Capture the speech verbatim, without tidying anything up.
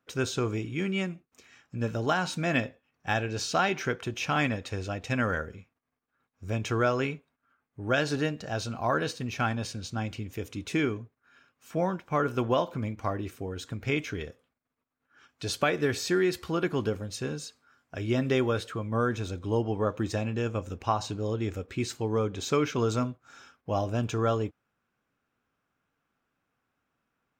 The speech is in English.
to the Soviet Union, and at the last minute added a side trip to China to his itinerary. Venturelli, resident as an artist in China since nineteen fifty-two, formed part of the welcoming party for his compatriot. Despite their serious political differences, Allende was to emerge as a global representative of the possibility of a peaceful road to socialism, while Venturelli